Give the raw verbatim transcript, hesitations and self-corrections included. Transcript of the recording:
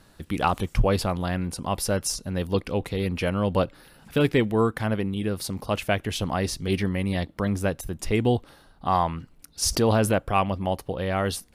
They've beat Optic twice on land in some upsets, and they've looked okay in general, but I feel like they were kind of in need of some clutch factor, some ice. Major Maniac brings that to the table. Um, still has that problem with multiple A Rs.